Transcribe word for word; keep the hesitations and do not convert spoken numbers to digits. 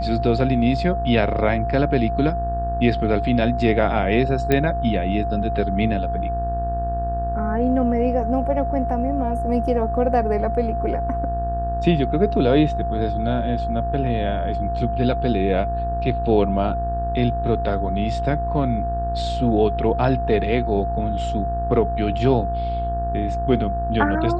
esos dos al inicio y arranca la película, y después al final llega a esa escena y ahí es donde termina la película. Ay, no me digas, no, pero cuéntame más, me quiero acordar de la película. Sí, yo creo que tú la viste, pues es una, es una pelea, es un club de la pelea que forma el protagonista con su otro alter ego, con su propio yo. Es, bueno, yo no te,